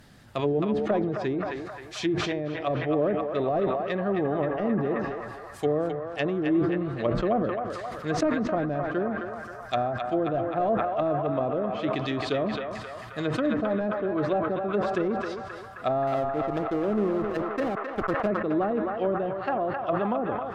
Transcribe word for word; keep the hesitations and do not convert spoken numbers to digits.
of a woman's pregnancy, she can abort the life in her womb or end it for any reason whatsoever. In the second trimester, uh, for the health of the mother, she could do so. In the third trimester, it was left up to the states. Uh, they could make their own rules except to protect the life or the health of the mother.